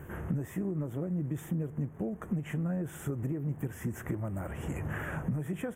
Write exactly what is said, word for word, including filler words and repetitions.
носило название «Бессмертный полк», начиная с древнеперсидской монархии. Но сейчас